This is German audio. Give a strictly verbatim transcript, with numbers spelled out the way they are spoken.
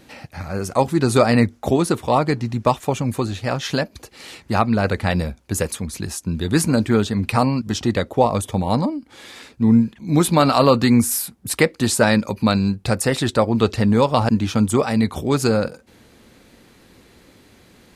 Ja, das ist auch wieder so eine große Frage, die die Bach-Forschung vor sich her schleppt. Wir haben leider keine Besetzungslisten. Wir wissen natürlich, im Kern besteht der Chor aus Thomanern. Nun muss man allerdings skeptisch sein, ob man tatsächlich darunter Tenöre hat, die schon so eine große